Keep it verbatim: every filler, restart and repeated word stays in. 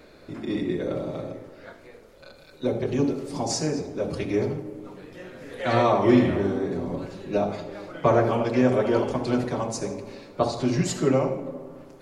Et euh, la période française d'après-guerre. Ah oui, euh, là, par la Grande Guerre, la guerre trente-neuf quarante-cinq. Parce que jusque-là,